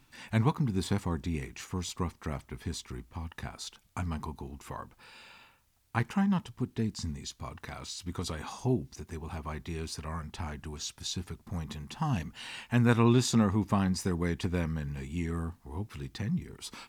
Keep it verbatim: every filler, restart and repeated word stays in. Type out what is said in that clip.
And welcome to this F R D H, First Rough Draft of History podcast. I'm Michael Goldfarb. I try not to put dates in these podcasts because I hope that they will have ideas that aren't tied to a specific point in time, and that a listener who finds their way to them in a year, or hopefully ten years,